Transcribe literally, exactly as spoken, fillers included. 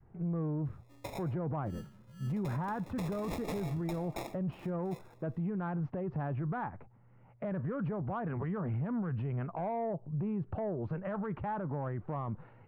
move for Joe Biden. You had to go to Israel and show that the United States has your back. And if you're Joe Biden, where you're hemorrhaging in all these polls in every category, from